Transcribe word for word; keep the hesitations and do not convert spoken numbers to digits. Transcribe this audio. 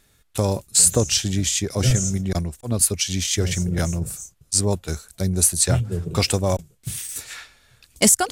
to sto trzydzieści osiem milionów, ponad sto trzydzieści osiem milionów złotych ta inwestycja kosztowała. Skąd